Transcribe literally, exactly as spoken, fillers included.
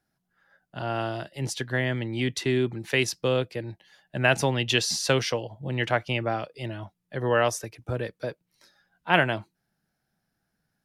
uh, Instagram and YouTube and Facebook. And, and that's only just social when you're talking about, you know, everywhere else they could put it. But I don't know.